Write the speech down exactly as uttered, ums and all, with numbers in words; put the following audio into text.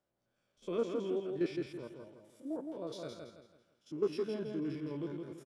So this is what this is for four plus seven. So what you're going to do is you're going to look at the